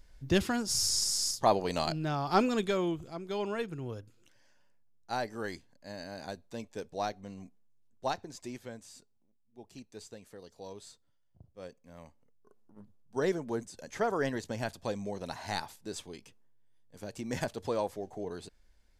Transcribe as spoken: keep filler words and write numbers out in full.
Difference? Probably not. No, I'm going to go, I'm going Ravenwood. I agree. And I think that Blackman, Blackman's defense will keep this thing fairly close. But, you know, Ravenwood's, uh, Trevor Andrews may have to play more than a half this week. In fact, he may have to play all four quarters.